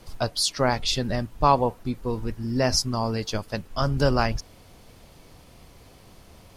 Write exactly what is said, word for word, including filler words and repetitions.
Abstraction empower people with less knowledge of an underlying